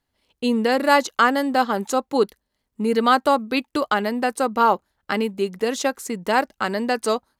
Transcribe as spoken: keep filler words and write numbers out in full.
इंदरराज आनंद हांचो पूत, निर्मातो बिट्टू आनंदाचो भाव आनी दिग्दर्शक सिद्धार्थ आनंदाचो